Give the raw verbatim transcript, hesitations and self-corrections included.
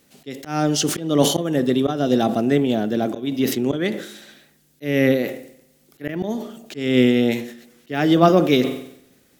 que están sufriendo los jóvenes derivada de la pandemia de la COVID diecinueve, eh, creemos que, que ha llevado a que